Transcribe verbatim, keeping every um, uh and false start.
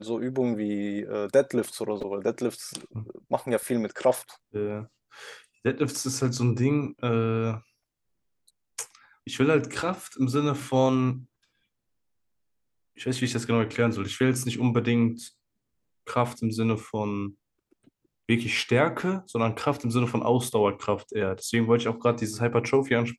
so Übungen wie äh, Deadlifts oder so, weil Deadlifts äh, machen ja viel mit Kraft. Äh, Deadlifts ist halt so ein Ding, äh, ich will halt Kraft im Sinne von, ich weiß nicht, wie ich das genau erklären soll. Ich will jetzt nicht unbedingt Kraft im Sinne von wirklich Stärke, sondern Kraft im Sinne von Ausdauerkraft eher. Deswegen wollte ich auch gerade dieses Hypertrophy ans-